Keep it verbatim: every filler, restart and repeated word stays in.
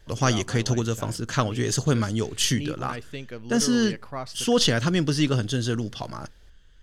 的话也可以透过这个方式看，我觉得也是会蛮有趣的啦。但是说起来它并不是一个很正式的路跑嘛，